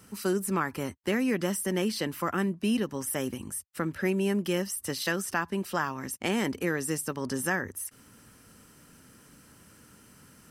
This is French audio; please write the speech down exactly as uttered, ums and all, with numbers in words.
Foods Market. They're your destination for unbeatable savings, from premium gifts to show-stopping flowers and irresistible desserts.